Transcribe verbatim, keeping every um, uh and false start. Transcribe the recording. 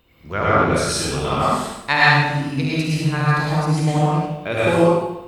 Well, that's simple enough. And the meeting had houses morning? At four?